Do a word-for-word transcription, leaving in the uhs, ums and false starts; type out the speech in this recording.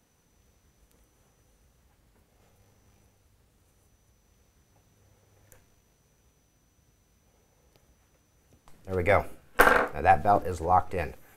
There we go. Now that belt is locked in.